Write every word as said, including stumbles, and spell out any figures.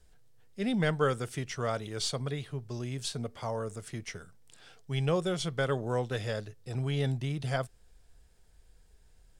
Any member of the Futurati is somebody who believes in the power of the future. We know there's a better world ahead, and we indeed have